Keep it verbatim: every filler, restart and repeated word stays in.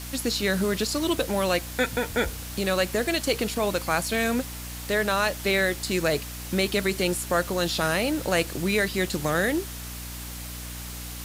this year who are just a little bit more like, uh, uh, uh, you know, like they're going to take control of the classroom. They're not there to like make everything sparkle and shine. Like we are here to learn.